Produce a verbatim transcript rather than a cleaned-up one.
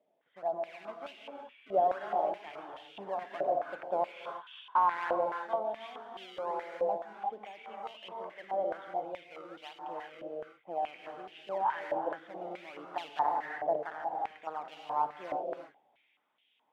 se da muy bien y ahora me gustaría, con respecto a los jóvenes, lo más significativo es el tema de los medios de vida, que se reduce al ingreso mínimo vital para poder respecto a la renovación.